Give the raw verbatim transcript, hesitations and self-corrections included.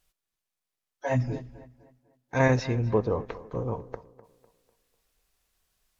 Eh sì, eh sì, un po' troppo, un po' troppo.